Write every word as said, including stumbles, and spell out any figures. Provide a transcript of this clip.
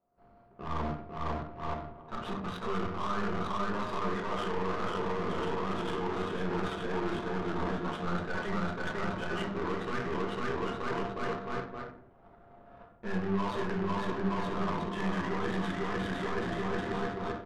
And you also, you also, you also, you also change your voice, your voice, your voice, your voice, your voice.